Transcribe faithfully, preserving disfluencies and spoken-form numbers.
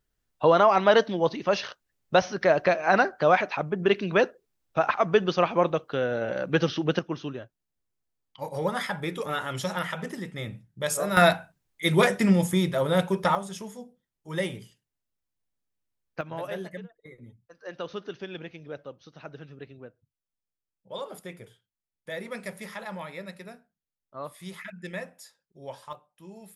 هو نوعا ما رتمه بطيء فشخ، بس ك... ك... انا كواحد حبيت بريكنج باد، فحبيت بصراحه برضك بيتر سو... بيتر كول سول يعني. هو هو انا حبيته، انا انا مش انا حبيت الاثنين، بس اه انا الوقت المفيد او اللي انا كنت عاوز اشوفه قليل. طب ما ده, هو ده انت اللي كان كده، مضايقني. انت انت وصلت لفين لبريكنج باد؟ طب وصلت لحد فين في بريكنج باد؟ والله ما افتكر. تقريبا كان في حلقة معينة كده، اه. في حد مات وحطوه